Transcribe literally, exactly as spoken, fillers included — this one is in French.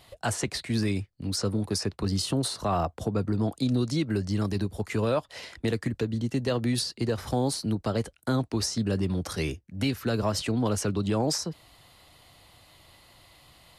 à s'excuser. Nous savons que cette position sera probablement inaudible, dit l'un des deux procureurs, mais la culpabilité d'Airbus et d'Air France nous paraît impossible à démontrer. Déflagration dans la salle d'audience.